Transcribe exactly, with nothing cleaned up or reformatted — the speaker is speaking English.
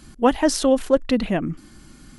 What has so afflicted him?